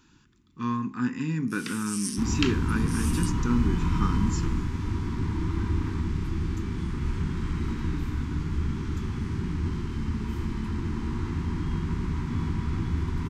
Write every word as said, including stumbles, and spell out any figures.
Um, I am, but um, you see, I, I just done with Hans.